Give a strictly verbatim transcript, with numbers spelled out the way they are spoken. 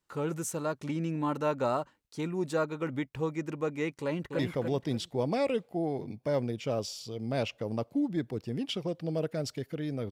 ಕಳ್ದ್ ಸಲ ಕ್ಲೀನಿಂಗ್ ಮಾಡ್ದಾಗ ಕೆಲ್ವು ಜಾಗಗಳ್ ಬಿಟ್ಹೋಗಿದ್ರ್ ಬಗ್ಗೆ ಕ್ಲೈಂಟ್ Приїхав в Латинську Америку, певний час мешкав на Кубі, потім в інших латиноамериканських країнах.